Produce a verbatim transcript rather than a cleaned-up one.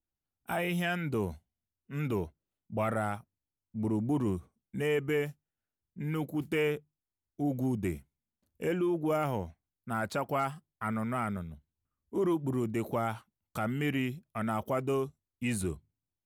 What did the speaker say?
Ahịhịa ndụ ndụ gbara gburugburu n'ebe nnukwute ugwu dị. Elu ugwu ahụ na-achakwa anụnụ anụnụ. Urukpuru dịkwa ka mmiri ọ na-akwado izo.